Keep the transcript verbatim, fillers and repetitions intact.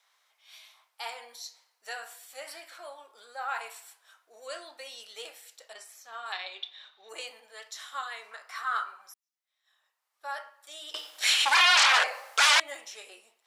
and the physical life will be left aside when the time comes. But the pure energy